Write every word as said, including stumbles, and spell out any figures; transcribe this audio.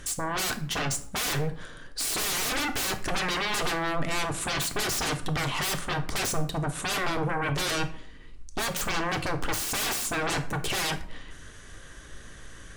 It's not just then. So I went back to the main living room and forced myself to be halfway pleasant to the four men who were there, each one looking precisely like the cat.